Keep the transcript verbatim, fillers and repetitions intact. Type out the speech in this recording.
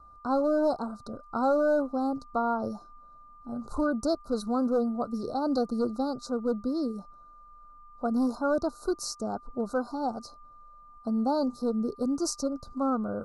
Hour after hour went by, and poor Dick was wondering what the end of the adventure would be, when he heard a footstep overhead, and then came the indistinct murmur